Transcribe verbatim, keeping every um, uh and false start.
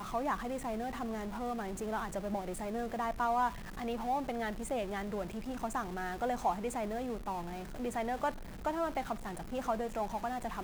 เขาอยากให้ดีไซเนอร์ทำงานเพิ่มจริงๆเราอาจจะไปบอกดีไซเนอร์ก็ได้ป่าว่าอันนี้เพราะว่ามันเป็นงานพิเศษงานด่วนที่พี่เขาสั่งมาก็เลยขอให้ดีไซเนอร์อยู่ต่อไงดีไซเนอร์ก็ก็ถ้ามันเป็นคำสั่งจากพี่เขาโดยตรงเขาก็น่าจะทำ